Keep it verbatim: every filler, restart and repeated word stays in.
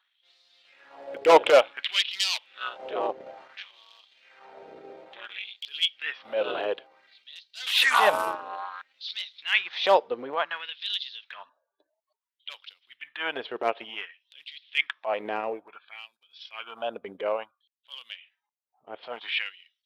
Doctor. It's waking up. Oh. Delete this. Metalhead. Smith, don't shoot him. Smith, now you've shot them, we won't know where the villagers have gone. Doctor, we've been doing this for about a year. Don't you think by now we would have found where the Cybermen have been going? Follow me. I have something to show you.